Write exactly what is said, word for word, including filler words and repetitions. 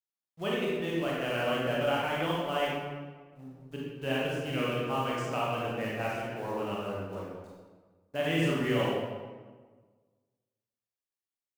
when it gets big like that, I like that, but I, I don't like the, that, you know, the comics about when the Fantastic Four went on unemployment. That is a real